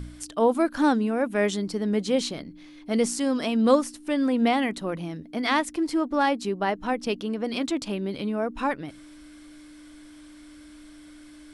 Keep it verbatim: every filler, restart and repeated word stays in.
Overcome your aversion to the magician and assume a most friendly manner toward him and ask him to oblige you by partaking of an entertainment in your apartment.